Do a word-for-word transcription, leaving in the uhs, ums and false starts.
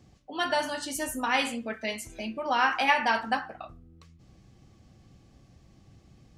Uma das notícias mais importantes que tem por lá é a data da prova.